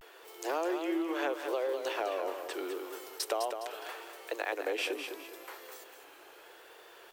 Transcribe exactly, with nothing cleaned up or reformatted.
Now you have learned how to stop an animation.